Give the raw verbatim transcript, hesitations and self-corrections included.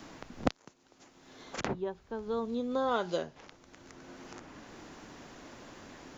я сказал не надо